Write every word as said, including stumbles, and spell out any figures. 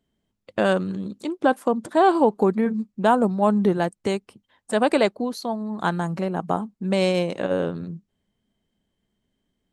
euh, une plateforme très reconnue dans le monde de la tech. C'est vrai que les cours sont en anglais là-bas, mais euh,